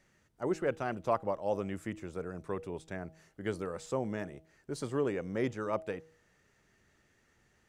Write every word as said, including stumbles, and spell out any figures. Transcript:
I wish we had time to talk about all the new features that are in Pro Tools ten because there are so many. This is really a major update.